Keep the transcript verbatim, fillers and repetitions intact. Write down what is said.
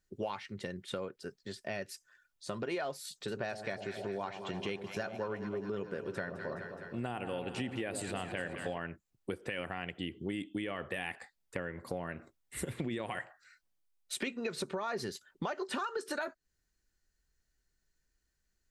Washington. So it's, it just adds somebody else to the pass catchers for Washington. Jake, does that worry you a little bit with Terry McLaurin? Not at all. The G P S is on Terry McLaurin with Taylor Heinicke. We we are back, Terry McLaurin. We are. Speaking of surprises, Michael Thomas did not